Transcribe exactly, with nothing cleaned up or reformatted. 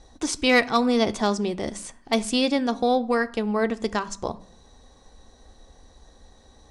The Spirit only that tells me this. I see it in the whole work and word of the gospel.